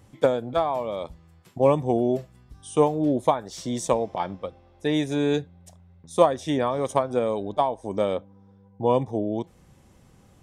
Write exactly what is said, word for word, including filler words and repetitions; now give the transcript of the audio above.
等到了魔人仆孙悟饭吸收版本，这一只帅气，然后又穿着武道服的魔人仆